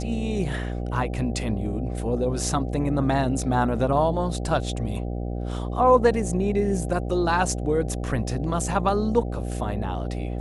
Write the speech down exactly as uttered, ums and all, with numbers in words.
See, I continued, for there was something in the man's manner that almost touched me. All that is needed is that the last words printed must have a look of finality,